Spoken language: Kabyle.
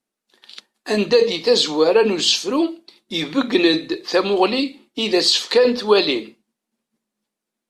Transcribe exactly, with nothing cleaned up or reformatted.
Anda di tazwara n usefru ibeggen-d tamuɣli i d as-fkan twalin.